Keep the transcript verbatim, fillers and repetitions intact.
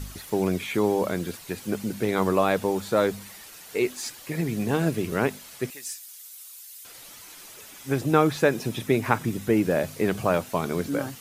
he's falling short and just, just being unreliable. So it's going to be nervy, right? Because there's no sense of just being happy to be there in a playoff final, is there? No.